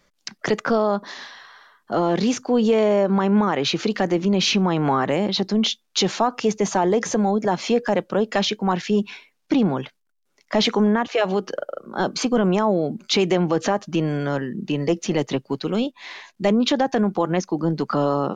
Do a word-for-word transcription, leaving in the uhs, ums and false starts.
cred că uh, riscul e mai mare și frica devine și mai mare și atunci ce fac este să aleg să mă uit la fiecare proiect ca și cum ar fi primul. Ca și cum n-ar fi avut, sigur îmi iau cei de învățat din, din lecțiile trecutului, dar niciodată nu pornesc cu gândul că